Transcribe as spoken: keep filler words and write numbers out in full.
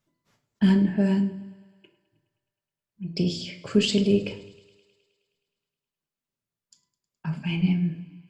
anhören und dich kuschelig auf einem